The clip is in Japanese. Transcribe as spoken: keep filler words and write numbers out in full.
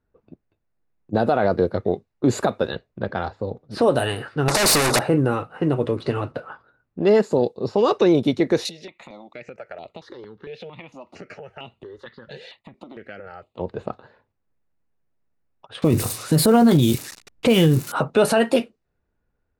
なだらかというか、こう、薄かったじゃん。だからそう。そうだね。なんか最初なんか変な、変なこと起きてなかった。で、そう、その後に結局 シージー 回動かせたから、確かにオペレーションヘルスだったのかもなってめちゃくちゃ説得力あるなと思ってさ。賢いな。それは何？点発表されて